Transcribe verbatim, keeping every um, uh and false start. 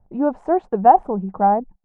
"You have searched the vessel," he cried.